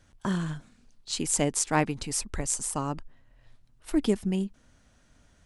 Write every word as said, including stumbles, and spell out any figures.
"Ah," she said, striving to suppress a sob. "Forgive me."